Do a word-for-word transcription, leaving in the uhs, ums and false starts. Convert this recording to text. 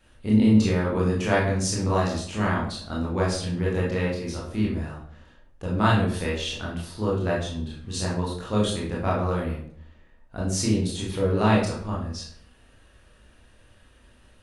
In India, where the dragon symbolizes drought and the Western river deities are female, the Manu fish and flood legend resembles closely the Babylonian and seems to throw light upon it.